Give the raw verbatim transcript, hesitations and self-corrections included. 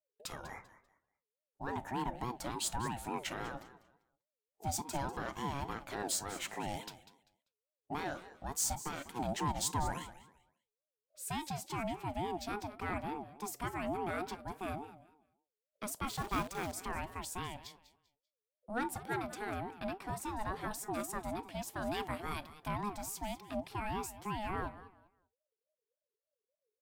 Tiller. Want to create a bedtime story for your child? Visit tell my eye dot com slash create. Now, let's sit back and enjoy the story. Sage's journey through the enchanted garden, discovering the magic within. A special bedtime story for Sage. Once upon a time, in a cozy little house nestled in a peaceful neighborhood, there lived a sweet and curious three-year-old.